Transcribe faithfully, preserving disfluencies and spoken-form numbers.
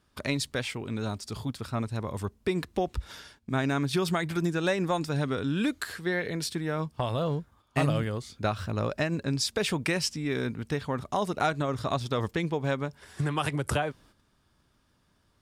Eén special inderdaad te goed. We gaan het hebben over Pinkpop. Mijn naam is Jos, maar ik doe het niet alleen, want we hebben Luc weer in de studio. Hallo. En, hallo Jos. Dag, hallo. En een special guest die uh, we tegenwoordig altijd uitnodigen als we het over Pinkpop hebben. En dan mag ik mijn trui...